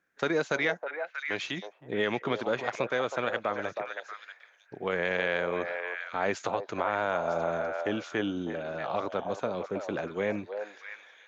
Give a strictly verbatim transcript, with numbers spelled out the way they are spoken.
طريقة سريعة ماشي، هي ممكن ما تبقاش أحسن طريقة بس أنا باحب أعملها كده. وعايز تحط معاها فلفل أخضر مثلًا أو فلفل ألوان